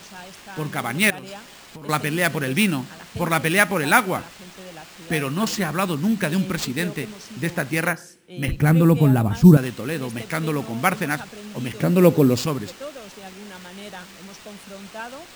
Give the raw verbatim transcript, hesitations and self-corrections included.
por Cabañeros, por la pelea por el vino, por la pelea por el agua, pero no se ha hablado nunca de un presidente de esta tierra mezclándolo con la basura de Toledo, mezclándolo con Bárcenas o mezclándolo con los sobres.